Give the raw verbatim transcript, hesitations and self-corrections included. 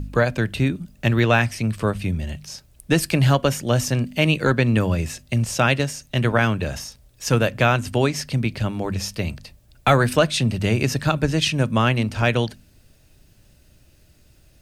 breath or two, and relaxing for a few minutes. This can help us lessen any urban noise inside us and around us, so that God's voice can become more distinct. Our reflection today is a composition of mine entitled